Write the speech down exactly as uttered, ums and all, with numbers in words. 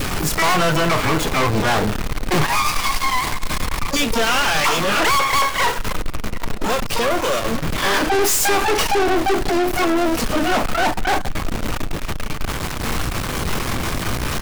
The spawners are not much. Oh, he died. He died? What killed him? I'm suffocated with people.